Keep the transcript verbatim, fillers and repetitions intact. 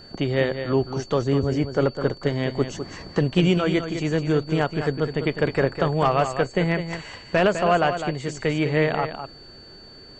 है, लोग कुछ तौज़ीह मजीद तलब करते हैं, कुछ तनकीदी नौयत की चीजें भी होती हैं, आपकी खिदमत में करके रखता हूँ। आगाज करते हैं। पहला सवाल आज की नशिस्त का ये है, आप